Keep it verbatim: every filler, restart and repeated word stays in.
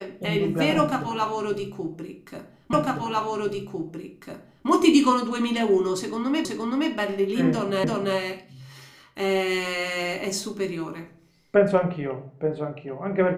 È il vero capolavoro di Kubrick. Il capolavoro di Kubrick. Molti dicono duemilauno, secondo me, secondo me Barry Lyndon è, è, è superiore. Penso anch'io, penso anch'io, anche